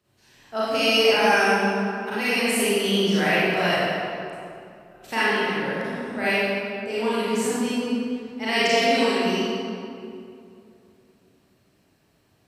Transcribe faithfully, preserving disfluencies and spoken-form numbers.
Okay, um, I'm not gonna say names, right? But family member, right? They want to do something, and I genuinely